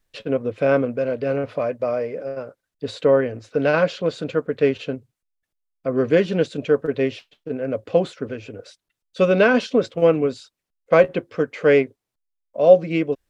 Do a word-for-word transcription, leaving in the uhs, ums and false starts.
of the famine been identified by uh, historians. The nationalist interpretation, a revisionist interpretation, and a post-revisionist. So the nationalist one was tried to portray all the evil